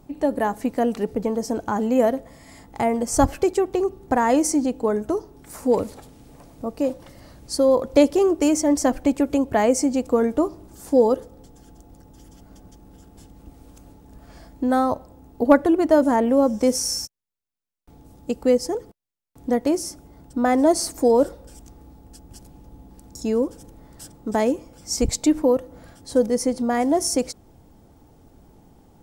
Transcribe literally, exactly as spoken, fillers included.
the graphical representation earlier, and substituting price is equal to four. Okay. So, taking this and substituting price is equal to four. Now, what will be the value of this equation? That is minus four q by sixty-four. So, this is minus six